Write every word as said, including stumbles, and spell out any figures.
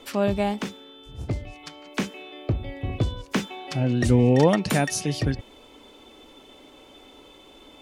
Folge. Hallo und herzlich willkommen.